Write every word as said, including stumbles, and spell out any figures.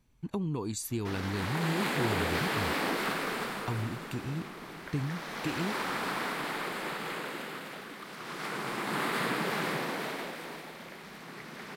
Ông nội Siêu là người mang lối buồn với đất này. Ông nghĩ kỹ, tính kỹ.